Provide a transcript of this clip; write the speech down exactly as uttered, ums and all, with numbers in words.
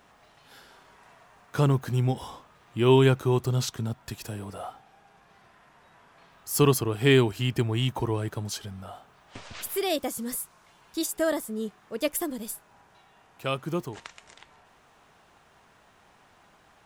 かの国もようやくおとなしくなってきたようだ。そろそろ兵を引いてもいい頃合いかもしれんな。失礼いたします。騎士トーラスにお客様です。客だと？